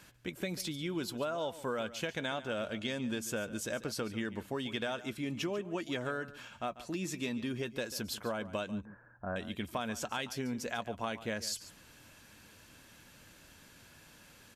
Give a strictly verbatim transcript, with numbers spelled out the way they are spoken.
Big thanks to you as well for uh, checking out, uh, again, this uh, this episode here before you get out. If you enjoyed what you heard, uh, please, again, do hit that subscribe button. Uh, you can find us on iTunes, Apple Podcasts,